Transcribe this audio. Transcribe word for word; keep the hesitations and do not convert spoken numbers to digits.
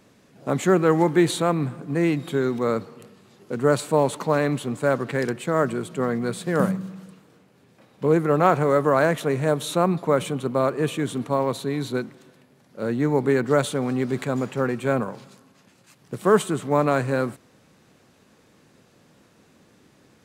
I'm sure there will be some need to uh, address false claims and fabricated charges during this hearing. Believe it or not, however, I actually have some questions about issues and policies that uh, you will be addressing when you become Attorney General. The first is one I have